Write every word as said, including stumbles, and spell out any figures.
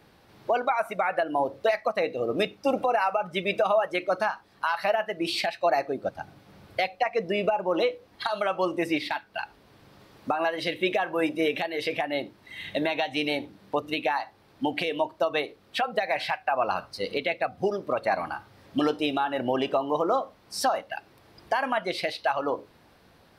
ওয়াল বা'সি বা'দাল মাউত, তো এক কথাই তো হলো মৃত্যুর পরে আবার জীবিত হওয়া, যে কথা আখিরাতে বিশ্বাস করা একই কথা। একটাকে দুইবার বলে আমরা বলতেছি সাতটা। বাংলাদেশের ফিকার বইতে এখানে সেখানে ম্যাগাজিনে পত্রিকায় মুখে মক্তবে সব জায়গায় সাতটা বলা হচ্ছে, এটা একটা ভুল প্রচারণা। মূলত ইমানের মৌলিক অঙ্গ হলো ছয়টা, তার মাঝে শেষটা হলো